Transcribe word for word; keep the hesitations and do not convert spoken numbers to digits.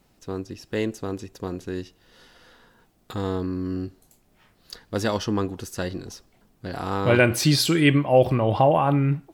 zwanzig, Spain zwanzig zwanzig, ähm, was ja auch schon mal ein gutes Zeichen ist. Weil, A, weil dann ziehst du eben auch Know-how an